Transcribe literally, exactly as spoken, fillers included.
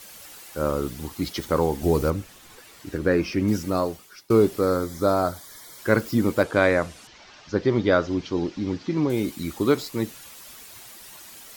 две тысячи второго года. И тогда я еще не знал, что это за картина такая. Затем я озвучивал и мультфильмы, и художественные